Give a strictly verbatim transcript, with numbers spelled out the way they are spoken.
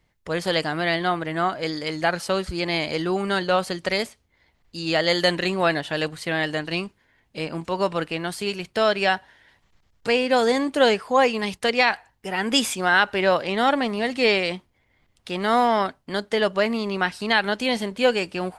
Por eso le cambiaron el nombre, ¿no? El, el Dark Souls viene el uno, el dos, el tres. Y al Elden Ring, bueno, ya le pusieron Elden Ring. Eh, un poco porque no sigue la historia. Pero dentro del juego hay una historia grandísima, ¿ah? Pero enorme, nivel que, que no, no te lo puedes ni, ni imaginar. No tiene sentido que, que un,